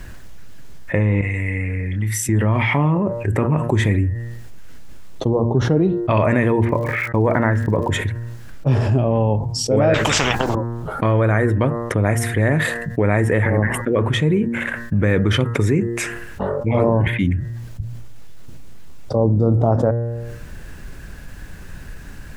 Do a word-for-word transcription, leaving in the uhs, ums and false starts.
آه نفسي راحة لطبق كشري. طبق كشري. اه انا غاوي فقر، هو انا عايز طبق كشري. اه بس انا ولا الكشري حلو. اه ولا عايز بط ولا عايز فراخ ولا عايز اي حاجة، انا عايز اه طبق كشري ب- بشطة زيت واقعد اكل اه فيه. طب ده انت هتعمل